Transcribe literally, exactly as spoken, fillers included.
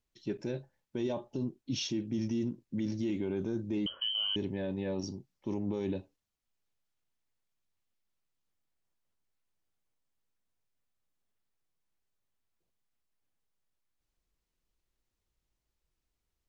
şirkete ve yaptığın işi bildiğin bilgiye göre de değiştirim yani yazım. Durum böyle.